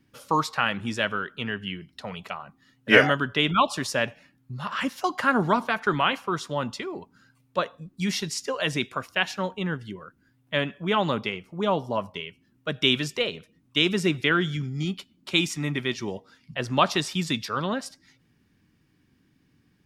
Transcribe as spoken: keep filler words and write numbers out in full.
the first time he's ever interviewed Tony Khan. And yeah. I remember Dave Meltzer said, I felt kind of rough after my first one too, but you should still, as a professional interviewer, and we all know Dave, we all love Dave, but Dave is Dave. Dave is a very unique case and individual. As much as he's a journalist,